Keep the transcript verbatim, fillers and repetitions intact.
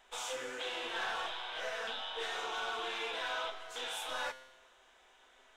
Shooting out and billowing out just like